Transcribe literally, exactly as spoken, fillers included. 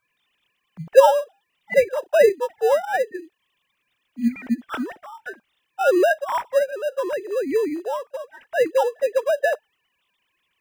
Don't take away the fun! I'm not on! I'm not offering a little like you, you want some? I don't think about that!